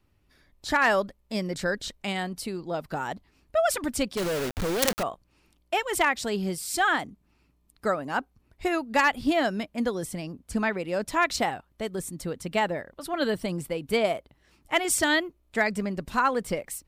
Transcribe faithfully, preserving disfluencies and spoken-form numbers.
child in the church and to love God, but wasn't particularly political. It was actually his son growing up who got him into listening to my radio talk show. They'd listen to it together. It was one of the things they did. And his son dragged him into politics.